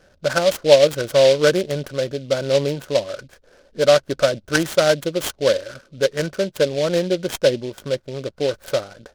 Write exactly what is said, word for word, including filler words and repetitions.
The house was, as already intimated, by no means large. It occupied three sides of a square, the entrance and one end of the stables making the fourth side.